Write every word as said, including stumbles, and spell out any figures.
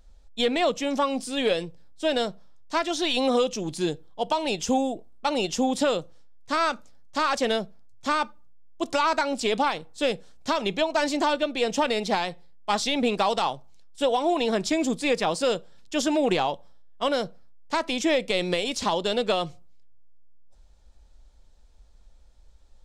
也没有军方资源，所以呢，他就是银河主子，我、哦、帮你出帮你出策，他他而且呢，他不拉帮结派，所以他你不用担心他会跟别人串联起来把习近平搞倒。所以王沪宁很清楚自己的角色就是幕僚，然后呢，他的确给美朝的那个